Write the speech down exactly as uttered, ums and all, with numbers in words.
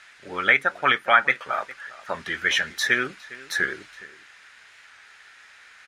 will later qualify the club from Division Two to